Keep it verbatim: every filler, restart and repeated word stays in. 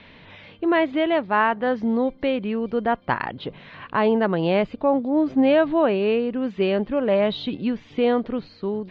e mais elevadas no período da tarde. Ainda amanhece com alguns nevoeiros entre o leste e o centro-sul